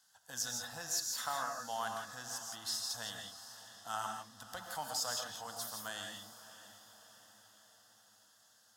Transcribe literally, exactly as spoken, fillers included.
is in his current mind, his best team. Um, the big conversation points for me